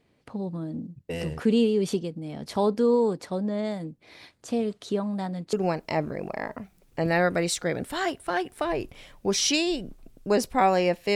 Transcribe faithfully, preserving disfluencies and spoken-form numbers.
보면 또 네. 그리우시겠네요. 저도 저는 제일 기억나는 Food went everywhere, and everybody screaming, "Fight, fight, fight!" Well, she was probably a